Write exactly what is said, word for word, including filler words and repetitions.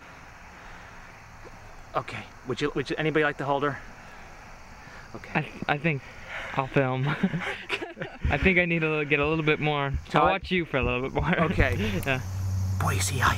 Okay. Would you? Would you, anybody like to hold her? Okay. I, I think I'll film. I think I need to get a little bit more. I'll watch you for a little bit more. Okay. Yeah. Boise, I